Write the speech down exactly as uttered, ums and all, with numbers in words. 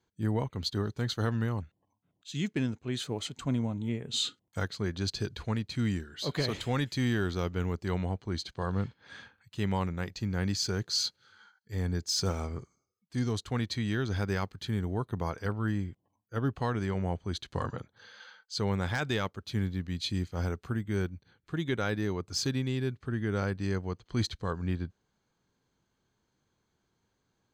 You're welcome, Stuart. Thanks for having me on. So you've been in the police force for twenty-one years. Actually, it just hit twenty-two years. Okay. So twenty-two years I've been with the Omaha Police Department. I came on in nineteen ninety-six, and it's uh, through those twenty-two years, I had the opportunity to work about every every part of the Omaha Police Department. So when I had the opportunity to be chief, I had a pretty good pretty good idea what the city needed, pretty good idea of what the police department needed.